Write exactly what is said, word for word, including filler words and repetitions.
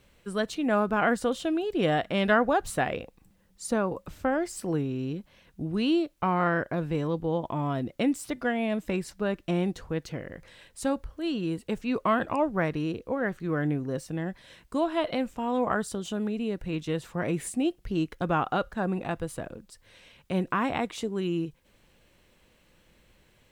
is let you know about our social media and our website. So firstly, we are available on Instagram, Facebook, and Twitter. So please, if you aren't already, or if you are a new listener, go ahead and follow our social media pages for a sneak peek about upcoming episodes. And I actually